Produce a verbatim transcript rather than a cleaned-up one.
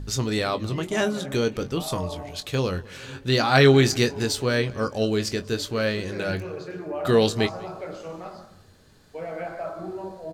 some of the albums. I'm like, yeah, this is good, but those songs are just killer. The I Always Get This Way, or Always Get This Way, and uh, Girls Make